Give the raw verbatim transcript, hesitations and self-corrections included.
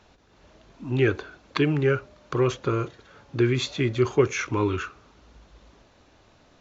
Нет, ты мне просто довести где хочешь, малыш.